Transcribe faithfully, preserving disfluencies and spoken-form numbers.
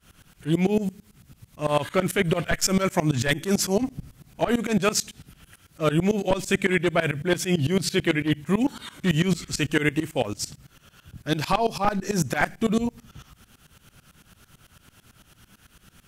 remove uh, config.xml from the Jenkins home, or you can just uh, remove all security by replacing use security true to use security false. And how hard is that to do?